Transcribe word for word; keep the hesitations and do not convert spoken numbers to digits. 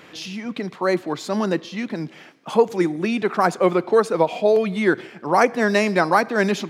you can pray for, someone that you can hopefully lead to Christ over the course of a whole year. Write their name down, write their initial